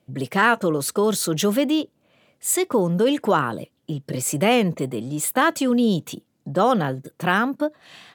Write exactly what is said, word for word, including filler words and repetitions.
pubblicato lo scorso giovedì, secondo il quale il presidente degli Stati Uniti, Donald Trump,